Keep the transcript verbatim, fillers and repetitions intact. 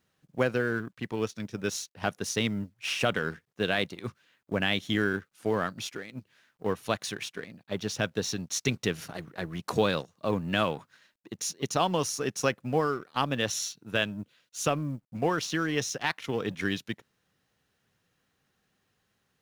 whether people listening to this have the same shudder that I do when I hear forearm strain or flexor strain. I just have this instinctive, I, I recoil. Oh no. It's it's almost, it's like more ominous than some more serious actual injuries because